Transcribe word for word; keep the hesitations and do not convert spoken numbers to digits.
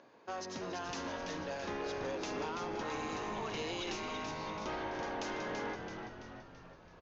tonight, and I spread my wings.